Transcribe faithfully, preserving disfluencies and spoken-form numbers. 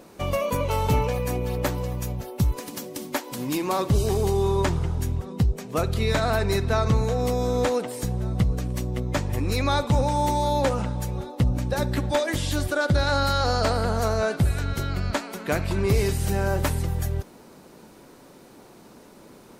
Не могу в океане тонуть, не могу так больше страдать, как месяц